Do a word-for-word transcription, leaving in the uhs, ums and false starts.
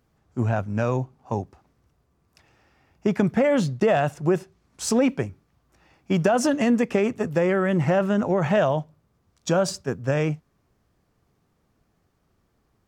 who have no hope. He compares death with sleeping. He doesn't indicate that they are in heaven or hell, just that they